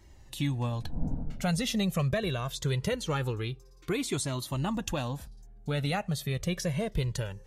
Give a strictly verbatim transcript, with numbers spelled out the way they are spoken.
Q World. Transitioning from belly laughs to intense rivalry, brace yourselves for number twelve, where the atmosphere takes a hairpin turn.